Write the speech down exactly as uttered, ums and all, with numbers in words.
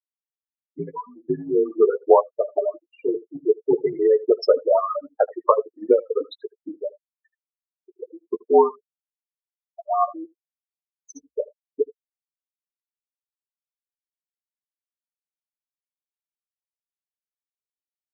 you know, videos that I've watched on show people flipping the eggs upside down and having tried to do that, but I just didn't do that before. Um,